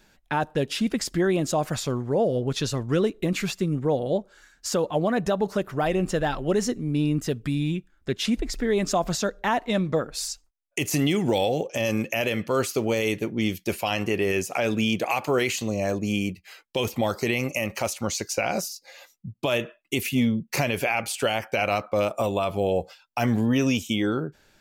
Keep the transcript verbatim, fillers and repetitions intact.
at the Chief Experience Officer role, which is a really interesting role. So I want to double click right into that. What does it mean to be the Chief Experience Officer at Emburse? It's a new role. And at Emburse, the way that we've defined it is I lead operationally, I lead both marketing and customer success. But if you kind of abstract that up a, a level, I'm really here